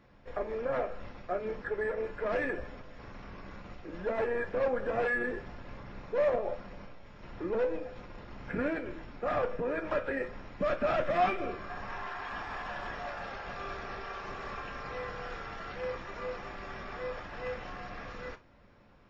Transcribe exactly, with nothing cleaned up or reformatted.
อำนาจอันเกรียงไกรใหญ่เท่าใหญ่ก็ล้มคืนถ้าฝืนมติประชาชน